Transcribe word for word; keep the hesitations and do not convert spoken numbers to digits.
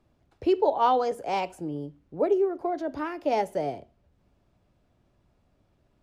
People always ask me, where do you record your podcast at?